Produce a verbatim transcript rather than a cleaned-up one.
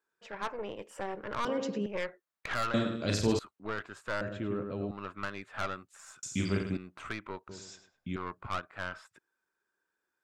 for having me. It's um, an honour to be here. Caroline, I suppose where to start? You're a woman of many talents. You've written three books. Your podcast